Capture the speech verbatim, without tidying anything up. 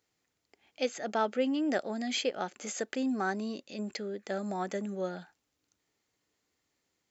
it's about bringing the ownership of disciplined money into the modern world